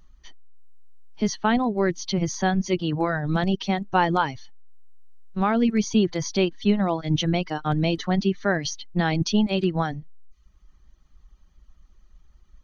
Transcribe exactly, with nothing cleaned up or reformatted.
His final words to his son Ziggy were, "Money can't buy life." Marley received a state funeral in Jamaica on May twenty-first, nineteen eighty-one.